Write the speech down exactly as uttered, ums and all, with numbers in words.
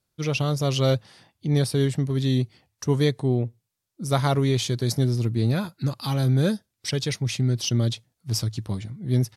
duża szansa, że innej osobie byśmy powiedzieli, człowieku, zacharuje się, to jest nie do zrobienia, no ale my przecież musimy trzymać wysoki poziom. Więc